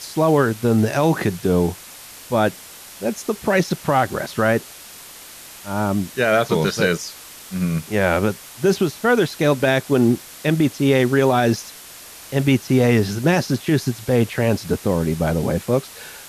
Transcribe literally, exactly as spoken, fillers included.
slower than the L could do, but that's the price of progress, right? Um, yeah, that's cool. what this but, is. Mm-hmm. Yeah, but this was further scaled back when M B T A realized M B T A is the Massachusetts Bay Transit Authority, by the way, folks.